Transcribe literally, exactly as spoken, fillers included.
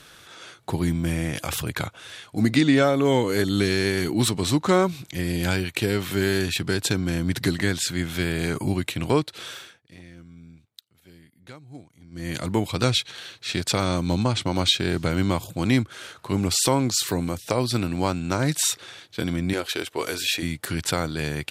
קוראים אפריקה. ומגיל יאלו אל אוזו בזוקה, ההרכב שבעצם מתגלגל סביב אורי קינרוט, וגם הוא עם אלבום חדש שיצא ממש ממש בימים האחרונים, קוראים לו Songs from a Thousand and One Nights, שאני מניח שיש פה איזושהי קריצה